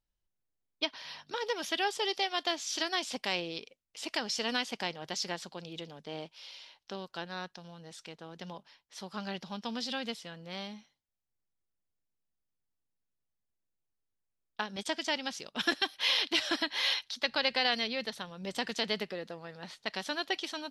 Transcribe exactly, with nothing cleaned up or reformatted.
いや、まあでもそれはそれでまた知らない世界、世界を知らない世界の私がそこにいるので、どうかなと思うんですけど、でもそう考えると本当面白いですよね。あ、めちゃくちゃありますよ。でもきっとこれからね、ゆうたさんもめちゃくちゃ出てくると思います。だからその時その